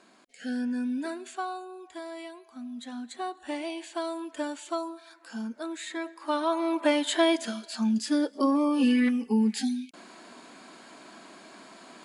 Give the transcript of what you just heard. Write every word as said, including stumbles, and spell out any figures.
可能南方的阳光照着北方的风，可能时光被吹走，从此无影无踪。